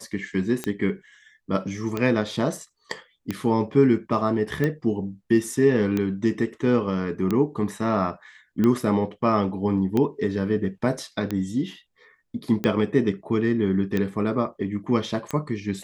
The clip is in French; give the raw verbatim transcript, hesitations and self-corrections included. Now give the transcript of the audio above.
ce que je faisais, c'est que bah, j'ouvrais la chasse. Il faut un peu le paramétrer pour baisser euh, le détecteur euh, de l'eau. Comme ça, l'eau, ça monte pas à un gros niveau. Et j'avais des patchs adhésifs qui me permettaient de coller le, le téléphone là-bas. Et du coup, à chaque fois que je